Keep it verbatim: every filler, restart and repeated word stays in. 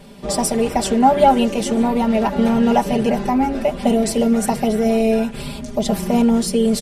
O sea, se lo dice a su novia, o bien que su novia me va, no, no lo hace él directamente, pero sí los mensajes de pues obscenos y